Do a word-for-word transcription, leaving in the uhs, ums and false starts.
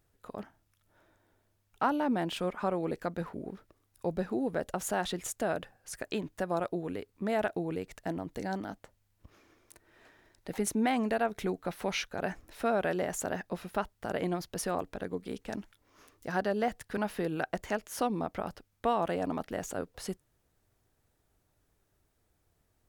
Alla människor har olika behov och behovet av särskilt stöd ska inte vara oli- mera olikt än någonting annat. Det finns mängder av kloka forskare, föreläsare och författare inom specialpedagogiken. Jag hade lätt kunnat fylla ett helt sommarprat bara genom att läsa upp sitt